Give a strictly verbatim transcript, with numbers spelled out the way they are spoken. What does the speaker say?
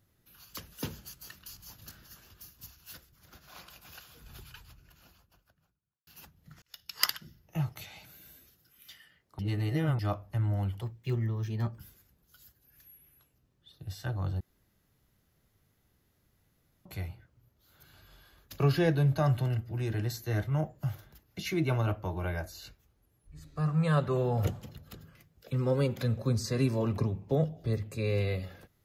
Ok, come vedete già è molto più lucida. Stessa cosa. Ok, procedo intanto nel pulire l'esterno e ci vediamo tra poco, ragazzi. Risparmiato il momento in cui inserivo il gruppo perché